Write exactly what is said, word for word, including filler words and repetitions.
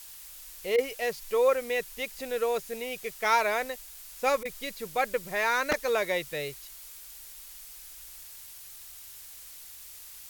एहि स्टोरमे तीक्ष्ण रोशनीक कारण सब किछु बड्ड भयानक लगैत अछि।